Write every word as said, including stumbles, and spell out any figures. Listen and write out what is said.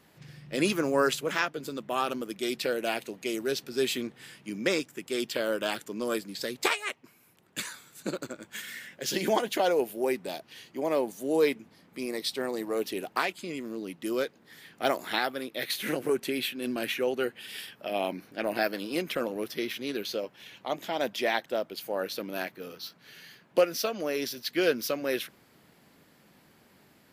And even worse, what happens in the bottom of the gay pterodactyl gay wrist position? You make the gay pterodactyl noise and you say, "Take it!" And so you want to try to avoid that. You want to avoid being externally rotated. I can't even really do it. I don't have any external rotation in my shoulder. Um, I don't have any internal rotation either. So I'm kind of jacked up as far as some of that goes. But in some ways, it's good. In some ways,